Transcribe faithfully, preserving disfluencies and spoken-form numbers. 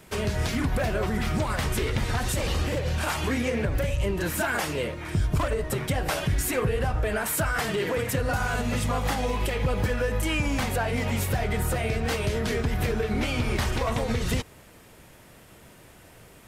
You better rewind it. I take hip-hop, re-innovate and design it. Put it together, sealed it up and I signed it. Wait till I unleash my full capabilities. I hear these faggots saying they ain't really feeling me. Well homie,